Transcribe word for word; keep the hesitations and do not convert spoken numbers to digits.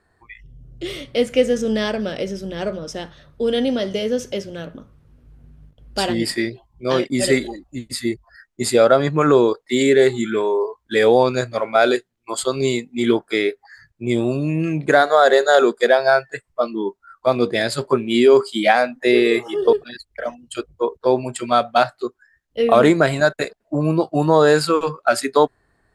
Es que eso es un arma, eso es un arma. O sea, un animal de esos es un arma. Para Sí, mí. sí, A no, mí y me parece. si, y si, y si ahora mismo los tigres y los leones normales no son ni, ni lo que, ni un grano de arena de lo que eran antes cuando, cuando tenían esos colmillos gigantes y todo eso, que era mucho, to- todo mucho más vasto. Ahora Es- imagínate uno, uno de esos así todo